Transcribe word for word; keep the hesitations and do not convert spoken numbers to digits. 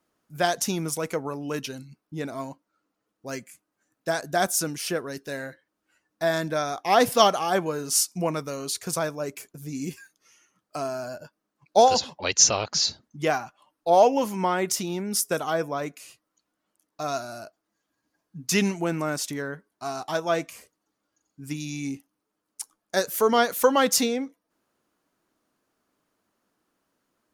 that team is like a religion, you know, like that, that's some shit right there. And uh, I thought I was one of those because I like the uh, all those White Sox. Yeah, all of my teams that I like uh, didn't win last year. Uh, I like the uh, for my for my team.